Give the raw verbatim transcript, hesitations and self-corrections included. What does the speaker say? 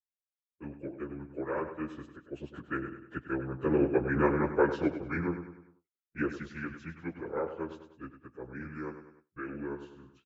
edulcorantes, este, cosas que te, que te aumentan la dopamina, una falsa dopamina, y así sigue el ciclo, trabajas, de, de familia, deudas,